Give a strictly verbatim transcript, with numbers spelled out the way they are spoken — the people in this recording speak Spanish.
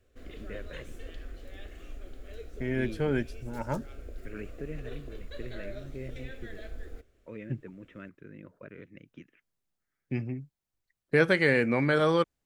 Sí, de y, hecho, de hecho, ajá. Pero la historia es la misma, la historia es la misma que de Snake Eater. Obviamente mucho más entretenido jugar el Snake Eater. Uh-huh. Fíjate que no me he dado